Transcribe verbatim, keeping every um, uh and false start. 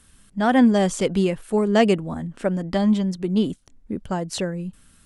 "Not unless it be a four-legged one from the dungeons beneath," replied Surrey.